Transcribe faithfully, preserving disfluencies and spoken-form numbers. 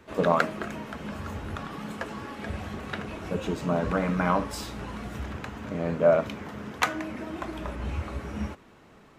put on, such as my RAM mounts and uh,